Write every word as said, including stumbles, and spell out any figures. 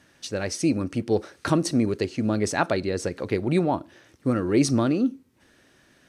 that I see when people come to me with a humongous app idea. It's like, okay, what do you want? You want to raise money?